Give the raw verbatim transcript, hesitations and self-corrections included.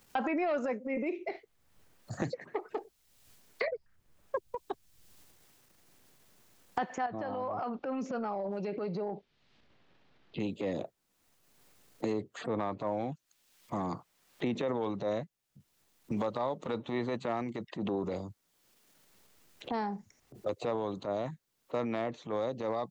बात ही नहीं हो सकती थी। अच्छा चलो अब तुम सुनाओ मुझे कोई जोक। ठीक है, एक सुनाता हूँ। हाँ, टीचर बोलता है, बताओ पृथ्वी से चांद कितनी दूर है। हाँ। बच्चा बोलता है, सर नेट स्लो है, जवाब